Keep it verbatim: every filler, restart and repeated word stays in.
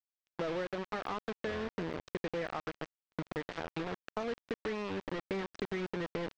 lower than our officers, and they typically are officers have, you know, college degrees and advanced degrees and advanced